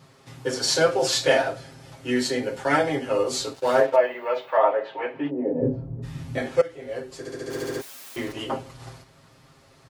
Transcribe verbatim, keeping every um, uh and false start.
is a simple step using the priming hose supplied by U S Products with the unit and hooking it to the U V.